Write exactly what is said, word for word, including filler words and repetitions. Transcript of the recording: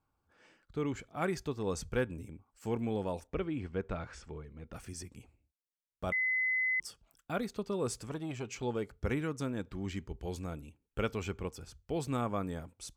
ktorú už Aristoteles pred ním formuloval v prvých vetách svojej metafyziky. Aristoteles tvrdí, že človek prirodzene túži po poznaní, pretože proces poznávania